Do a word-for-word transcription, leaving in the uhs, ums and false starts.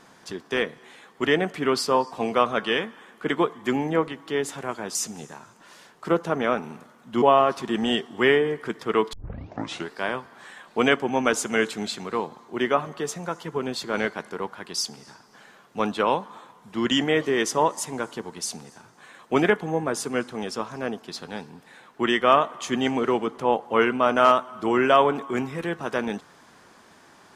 때 우리는 비로소 건강하게 그리고 능력 있게 살아갔습니다. 그렇다면 도와드림이 왜 그토록 좋을까요? 오늘 본문 말씀을 중심으로 우리가 함께 생각해보는 시간을 갖도록 하겠습니다. 먼저 누림에 대해서 생각해 보겠습니다. 오늘의 본문 말씀을 통해서 하나님께서는 우리가 주님으로부터 얼마나 놀라운 은혜를 받았는지